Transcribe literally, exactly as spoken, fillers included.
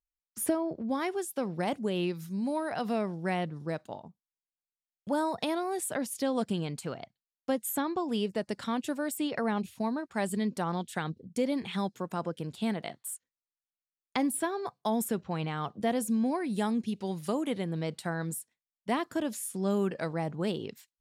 So why was the red wave more of a red ripple? Well, analysts are still looking into it, but some believe that the controversy around former President Donald Trump didn't help Republican candidates. And some also point out that as more young people voted in the midterms, that could have slowed a red wave,